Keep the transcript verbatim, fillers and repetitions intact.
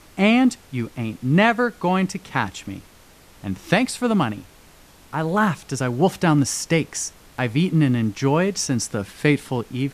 And you ain't never going to catch me. And thanks for the money. I laughed as I wolfed down the steaks I've eaten and enjoyed since the fateful eve.